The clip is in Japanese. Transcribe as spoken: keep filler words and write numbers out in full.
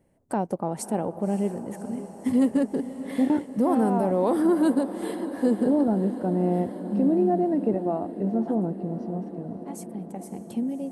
カーとかはしたら怒られるんですかね。いや、なんどうなんだか、ろどうなんですかね。う。う煙が出ん。なければ良さそうな気もしますけど。確かに確かに。煙